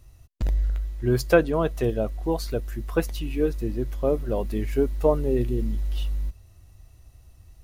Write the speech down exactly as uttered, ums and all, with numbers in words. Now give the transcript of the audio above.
Le stadion était la course la plus prestigieuse des épreuves lors des Jeux panhelléniques.